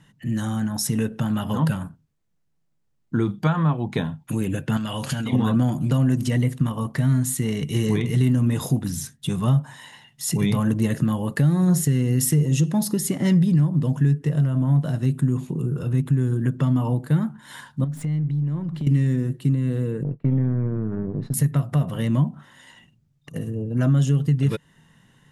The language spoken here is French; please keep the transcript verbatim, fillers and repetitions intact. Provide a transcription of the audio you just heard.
Non, non, c'est le pain non? marocain. Le pain marocain. Oui, le pain marocain, Dis-moi. normalement, dans le dialecte marocain, c'est, et- Oui, elle est nommée khoubz, tu vois. C'est, dans oui, le dialecte marocain, c'est, c'est, je pense que c'est un binôme, donc le thé à l'amande avec le, khou- avec le, le pain marocain. Donc, c'est un binôme qui ne, qui ne, qui ne se sépare pas vraiment. Euh, la majorité des